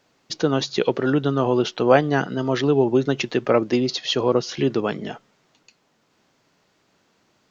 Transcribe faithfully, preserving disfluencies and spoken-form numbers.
істинності оприлюдненого листування неможливо визначити правдивість всього розслідування.